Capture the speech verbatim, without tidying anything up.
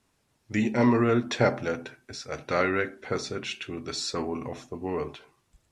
The Emerald Tablet is a direct passage to the soul of the world.